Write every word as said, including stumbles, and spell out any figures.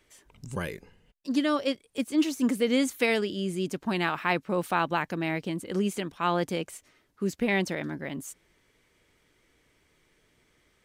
Right. You know, it, it's interesting because it is fairly easy to point out high-profile Black Americans, at least in politics, whose parents are immigrants.